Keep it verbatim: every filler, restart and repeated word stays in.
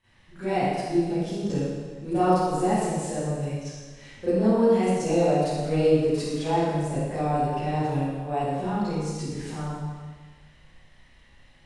Grant with my kingdom, without possessing some of it. But no one has dared to brave the two dragons that guard the cavern where the fountain is to be found.